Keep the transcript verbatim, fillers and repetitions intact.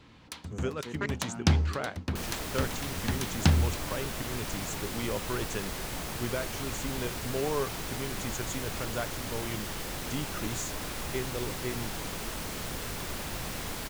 villa communities that we track, which is thirteen communities, the most prime communities that we operate in, we've actually seen that more communities have seen a transaction volume decrease in the in